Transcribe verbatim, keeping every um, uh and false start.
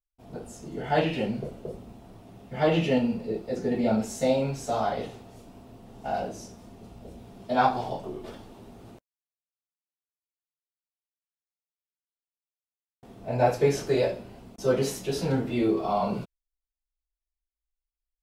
let's see, your hydrogen, your hydrogen is going to be on the same side as an alcohol group. And that's basically it. So just, just in review, um,